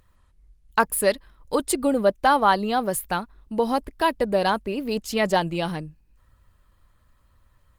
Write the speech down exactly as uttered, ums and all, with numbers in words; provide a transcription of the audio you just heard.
ਅਕਸਰ ਉੱਚ ਗੁਣਵੱਤਾ ਵਾਲੀਆਂ ਵਸਤਾਂ ਬਹੁਤ ਘੱਟ ਦਰਾਂ 'ਤੇ ਵੇਚੀਆਂ ਜਾਂਦੀਆਂ ਹਨ।